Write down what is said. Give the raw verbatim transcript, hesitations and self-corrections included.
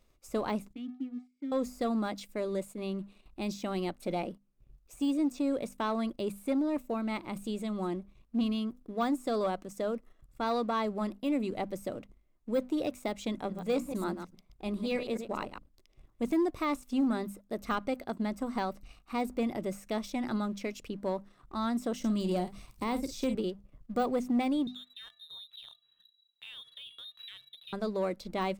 So I thank you so, so much for listening and showing up today. Season two is following a similar format as Season one, meaning one solo episode followed by one interview episode, with the exception of this month, and here is why. Within the past few months, the topic of mental health has been a discussion among church people on social media, as it should be, but with many on the Lord to dive